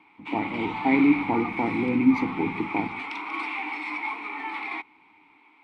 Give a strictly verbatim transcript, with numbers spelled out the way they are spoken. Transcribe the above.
by a highly qualified learning support department.